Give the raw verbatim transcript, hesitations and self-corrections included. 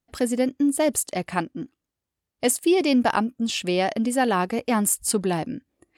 Präsidenten selbst erkannten. Es fiel den Beamten schwer, in dieser Lage ernst zu bleiben.